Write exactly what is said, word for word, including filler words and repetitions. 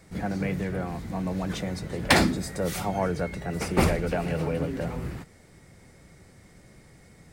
Kind of made there on the one chance that they got. Just uh, how hard is that to kind of see a guy go down the other way like that?